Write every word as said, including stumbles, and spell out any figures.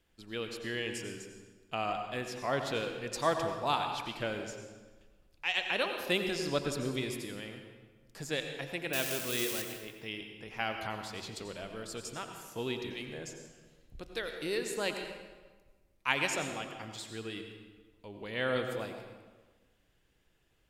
those real experiences. Uh, and it's hard to it's hard to watch because I, I don't think this is what this movie is doing. Because I think inevitably, like, they, they, they have conversations or whatever, so it's not fully doing this. But there is, like, I guess I'm, like, I'm just really aware of, like,